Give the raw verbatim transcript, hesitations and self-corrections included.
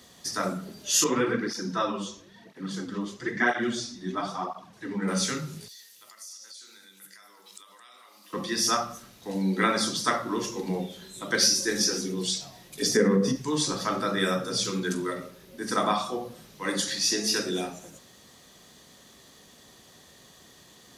están sobre representados en los empleos precarios y de baja remuneración. La participación en el mercado laboral aún tropieza con grandes obstáculos como la persistencia de los estereotipos, la falta de adaptación del lugar de trabajo o la insuficiencia de la